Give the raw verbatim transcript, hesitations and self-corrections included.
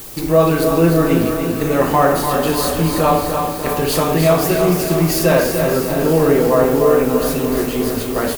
brothers liberty in their hearts to just speak up if there's something else that needs to be said for the glory of our Lord and our Savior Jesus Christ.